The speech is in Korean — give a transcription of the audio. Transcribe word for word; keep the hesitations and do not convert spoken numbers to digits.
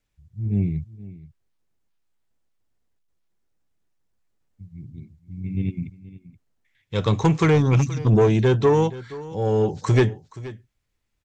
음, 음, 음, 음. 약간 컴플레인을 하거나 뭐 이래도, 어, 그게